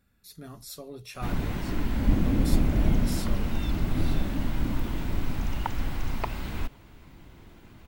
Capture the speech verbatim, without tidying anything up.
Let's mount solar chargers.